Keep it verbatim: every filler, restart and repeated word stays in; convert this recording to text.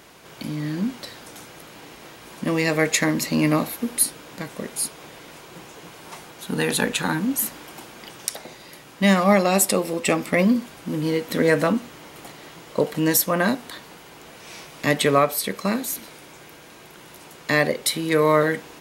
And now we have our charms hanging off. Oops, backwards. So there's our charms. Now our last oval jump ring, we needed three of them. Open this one up, add your lobster clasp, add it to your